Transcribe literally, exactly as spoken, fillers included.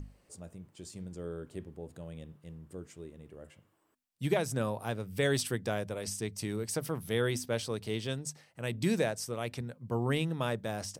And I think just humans are capable of going in, in virtually any direction. You guys know I have a very strict diet that I stick to, except for very special occasions. And I do that so that I can bring my best